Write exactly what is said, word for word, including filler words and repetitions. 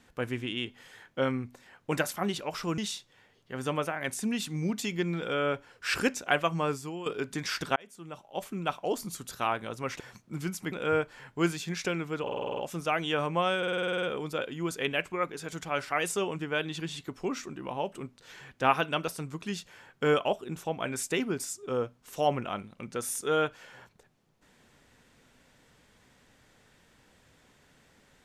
bei W W E. Ähm, und das fand ich auch schon nicht, ja, wie soll man sagen, einen ziemlich mutigen äh, Schritt, einfach mal so äh, den Streit so nach offen nach außen zu tragen. Also man Vince McMahon äh, würde sich hinstellen und würde offen sagen, hier, hör mal, äh, unser U S A Network ist ja total scheiße und wir werden nicht richtig gepusht und überhaupt. Und da halt, nahm das dann wirklich äh, auch in Form eines Stables äh, Formen an. Und das äh,